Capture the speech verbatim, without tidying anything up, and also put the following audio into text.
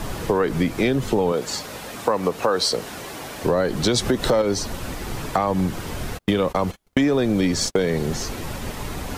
separate the influence from the person, right? Just because I'm, you know, I'm feeling these things